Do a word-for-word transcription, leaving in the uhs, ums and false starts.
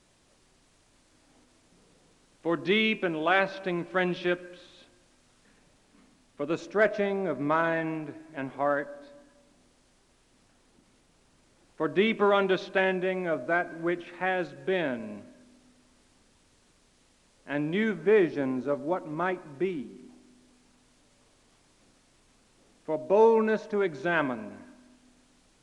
for deep and lasting friendships, for the stretching of mind and heart, for deeper understanding of that which has been, and new visions of what might be, for boldness to examine